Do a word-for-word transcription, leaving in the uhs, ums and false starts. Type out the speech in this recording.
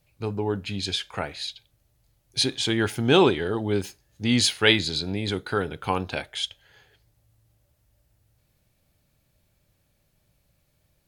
the Lord Jesus Christ. So, so you're familiar with these phrases, and these occur in the context.